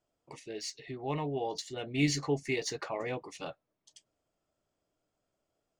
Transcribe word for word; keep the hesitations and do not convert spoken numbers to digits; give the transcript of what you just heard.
choreographers who won awards for their musical theatre choreographer.